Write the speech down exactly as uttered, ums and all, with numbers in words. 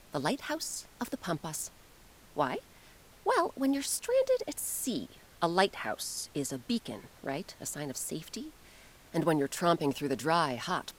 the lighthouse of the Pampas. Why? Well, when you're stranded at sea, a lighthouse is a beacon, right? A sign of safety. And when you're tromping through the dry, hot